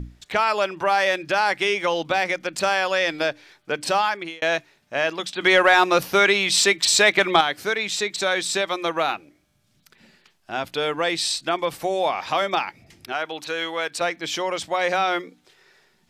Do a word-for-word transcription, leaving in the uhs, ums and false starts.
Kylan Bray and Dark Eagle back at the tail end. Uh, the time here uh, looks to be around the thirty-six second mark. thirty-six oh seven the run. After race number four, Homer able to uh, take the shortest way home.